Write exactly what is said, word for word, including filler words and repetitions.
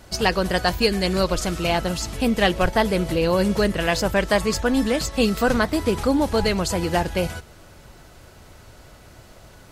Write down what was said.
La contratación de nuevos empleados. Entra al portal de empleo, encuentra las ofertas disponibles e infórmate de cómo podemos ayudarte.